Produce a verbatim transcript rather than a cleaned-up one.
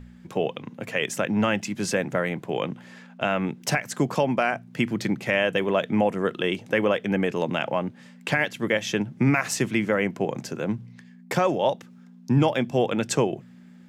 important. Okay, it's like ninety percent very important. Um, tactical combat, people didn't care. They were like moderately. They were like in the middle on that one. Character progression, massively very important to them. Co-op, not important at all.